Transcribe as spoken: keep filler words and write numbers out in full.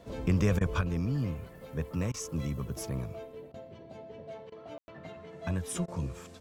in der wir Pandemien mit Nächstenliebe bezwingen. Eine Zukunft,